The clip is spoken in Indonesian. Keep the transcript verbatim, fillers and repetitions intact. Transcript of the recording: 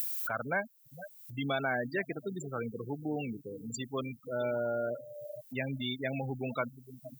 Karena di mana aja kita tuh bisa saling terhubung gitu. Meskipun uh, yang di yang menghubungkan